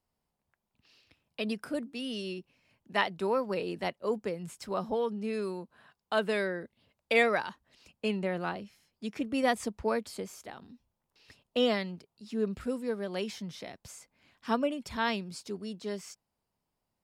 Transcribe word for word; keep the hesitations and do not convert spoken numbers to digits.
And you could be that doorway that opens to a whole new other era in their life. You could be that support system. And you improve your relationships. How many times do we just